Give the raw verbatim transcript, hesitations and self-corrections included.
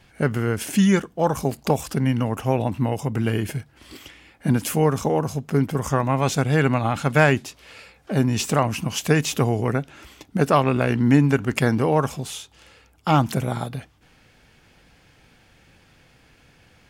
hebben we vier orgeltochten in Noord-Holland mogen beleven. En het vorige Orgelpunt-programma was er helemaal aan gewijd. En is trouwens nog steeds te horen met allerlei minder bekende orgels. Aan te raden.